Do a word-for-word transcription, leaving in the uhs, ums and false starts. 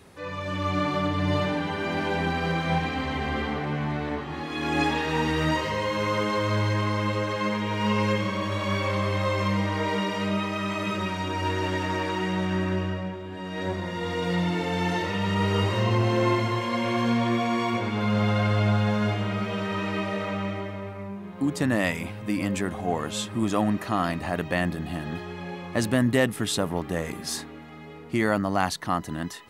Utenay, the injured horse, whose own kind had abandoned him, has been dead for several days. Here on the last continent,